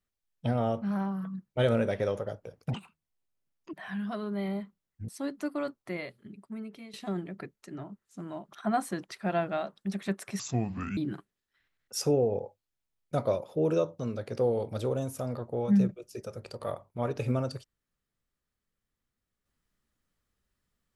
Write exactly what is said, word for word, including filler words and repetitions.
いやー、ああ、まるまるだけどとかって。なるほどね。そういうところって、コミュニケーション力っていうの、その、話す力がめちゃくちゃつきそうでいいな。そう。なんか、ホールだったんだけど、まあ、常連さんがこう、テーブルついた時とか、まあ割と暇な時